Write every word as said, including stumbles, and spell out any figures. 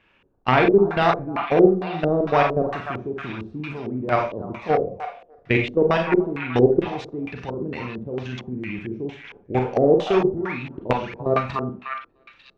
I was not the only non-White House official to receive a readout of the call. Based on my notes, multiple State Department and intelligence community officials were also briefed on the content